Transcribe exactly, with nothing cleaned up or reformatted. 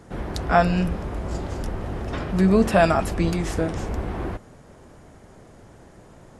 And we will turn out to be useless.